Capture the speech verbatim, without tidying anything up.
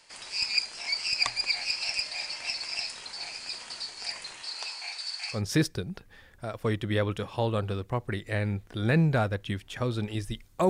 consistent uh, for you to be able to hold on to the property, and the lender that you've chosen is the